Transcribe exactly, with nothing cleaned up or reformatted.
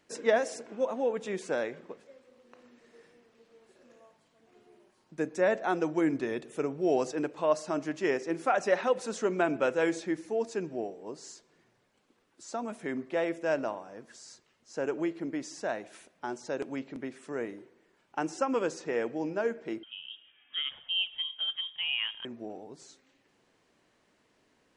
Yes, what, what would you say? The dead and the wounded for the wars in the past hundred years. In fact, it helps us remember those who fought in wars, some of whom gave their lives so that we can be safe and so that we can be free. And some of us here will know people in wars